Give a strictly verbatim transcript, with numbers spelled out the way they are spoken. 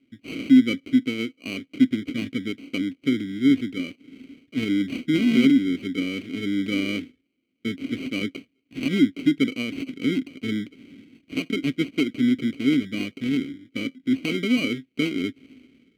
see that people uh, keep on top of it from thirty years ago, and still one years ago, and uh, it's just like, how do you keep it up straight? And how can I just get can you complain about it? But you find a way, don't you?